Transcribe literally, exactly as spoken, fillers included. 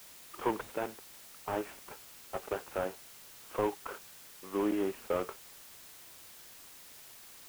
tungsten, aifft, athletau, ffowc, ddwyieithog.